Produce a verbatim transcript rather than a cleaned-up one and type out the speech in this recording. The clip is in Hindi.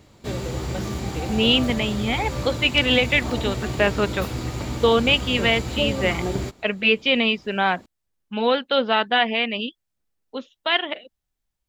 नींद नहीं है, उसी के रिलेटेड कुछ हो सकता है, सोचो। सोने की वह चीज है और बेचे नहीं सुनार, मोल तो ज्यादा है नहीं, उस पर